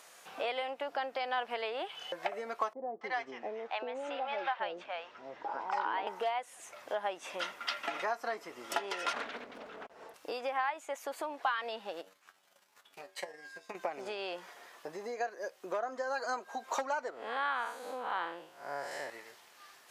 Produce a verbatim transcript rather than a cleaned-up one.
L N to container भेलै दीदी में कथि रहै छै एमे सीमेंट रहै छै आ गैस रहै छै गैस रहै छै दीदी ई जे है से सुसुम पानी है अच्छा सुसुम पानी जी दीदी अगर गरम ज्यादा खूब खौला देबे हां